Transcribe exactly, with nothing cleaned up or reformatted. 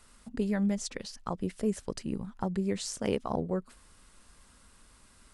I'll be your mistress. I'll be faithful to you. I'll be your slave. I'll work